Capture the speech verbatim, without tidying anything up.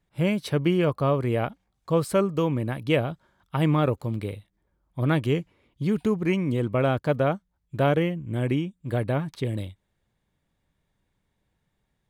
ᱦᱮᱸ ᱪᱷᱚᱵᱤ ᱟᱸᱠᱟᱣ ᱨᱮᱭᱟᱜ ᱠᱚᱣᱥᱚᱞ ᱫᱚ ᱢᱮᱱᱟᱜ ᱜᱮᱭᱟ ᱟᱭᱢᱟ ᱨᱚᱠᱚᱢ ᱜᱮ᱾ ᱚᱱᱟᱜᱮ ᱤᱭᱩᱴᱩᱵᱽ ᱨᱤᱧ ᱧᱮᱞ ᱵᱟᱲᱟ ᱟᱠᱟᱫᱟ, ᱫᱟᱨᱮ, ᱱᱟᱹᱲᱤ, ᱜᱟᱰᱟ, ᱪᱮᱬᱮ᱾